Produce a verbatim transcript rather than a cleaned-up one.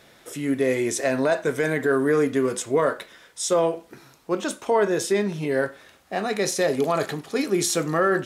a few days and let the vinegar really do its work. So we'll just pour this in here, and like I said, you want to completely submerge